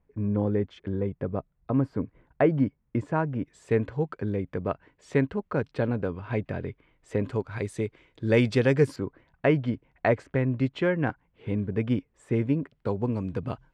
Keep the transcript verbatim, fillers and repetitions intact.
knowledge ꯂꯩꯇꯕ ꯑꯃꯁꯨꯡ ꯑꯩꯒꯤ ꯏꯁꯥꯒꯤ ꯁꯦꯟꯊꯣꯛ ꯂꯩꯇꯕ ꯁꯦꯟꯊꯣꯛꯀ ꯆꯥꯟꯅꯗꯕ ꯍꯥꯏꯇꯥꯔꯦ ꯁꯦꯟꯊꯣꯛ ꯍꯥꯏꯁꯦ ꯂꯩꯖꯔꯒꯁꯨ ꯑꯩꯒꯤ ꯑꯦꯛꯁꯄꯦꯟꯗꯤꯆꯔꯅ ꯍꯦꯟꯕꯗꯒꯤ ꯁꯦꯚꯤꯡ ꯇꯧꯕ ꯉꯝꯗꯕ